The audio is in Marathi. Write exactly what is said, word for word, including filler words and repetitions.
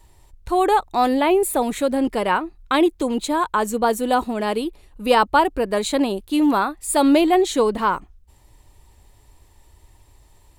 थोडं ऑनलाईन संशोधन करा आणि तुमच्या आजूबाजूला होणारी व्यापार प्रदर्शने किंवा संमेलन शोधा.